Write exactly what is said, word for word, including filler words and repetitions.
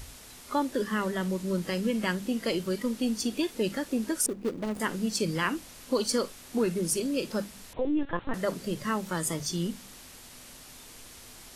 com tự hào là một nguồn tài nguyên đáng tin cậy với thông tin chi tiết về các tin tức sự kiện đa dạng như triển lãm, hội chợ, buổi biểu diễn nghệ thuật, cũng như các hoạt động thể thao và giải trí.